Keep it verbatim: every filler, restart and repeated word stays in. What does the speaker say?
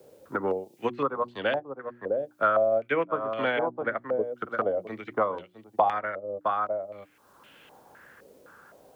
nebo o co tady vlastně ne, tady vlastně ne. Uh, jde o to, že jsme byli asi přepsaný, já jsem to říkal pár, pár